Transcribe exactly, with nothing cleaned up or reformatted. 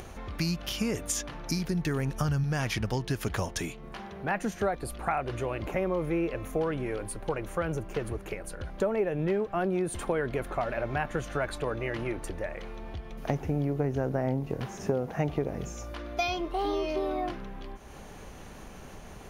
Be kids, even during unimaginable difficulty. Mattress Direct is proud to join K M O V and four U in supporting Friends of Kids with Cancer. Donate a new unused toy or gift card at a Mattress Direct store near you today. I think you guys are the angels, so thank you guys. Thank you. Thank you.